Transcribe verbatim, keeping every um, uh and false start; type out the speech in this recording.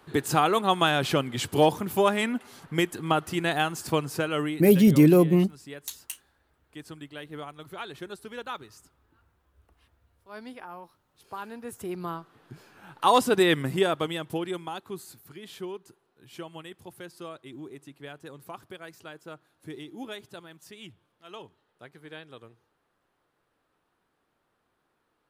Bezahlung haben wir ja schon gesprochen vorhin mit Martina Ernst von Salary Negotiations. Jetzt geht es um die gleiche Behandlung für alle. Schön, dass du wieder da bist. Freue mich auch. Spannendes Thema. Außerdem hier bei mir am Podium Markus Frischut, Jean Monnet-Professor, E U-Ethikwerte und Fachbereichsleiter für E U-Recht am M C I. Hallo. Danke für die Einladung.